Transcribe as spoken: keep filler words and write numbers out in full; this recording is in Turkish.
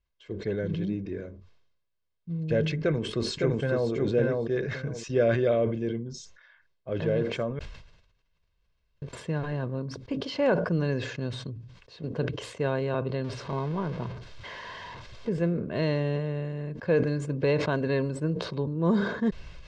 Çok Hı hı. eğlenceliydi ya. Hmm, Gerçekten ustası Gerçekten çok fena ustası oluyor. çok fena oluyor. Özellikle Çok fena oluyor. siyahi abilerimiz acayip Evet, çalmıyor. siyahi abilerimiz. Peki şey hakkında ne düşünüyorsun? Şimdi tabii ki siyahi abilerimiz falan var da. Bizim eee Karadenizli beyefendilerimizin tulumlu